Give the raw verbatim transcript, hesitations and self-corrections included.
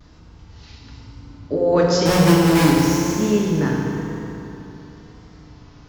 Очень люблю, сильно.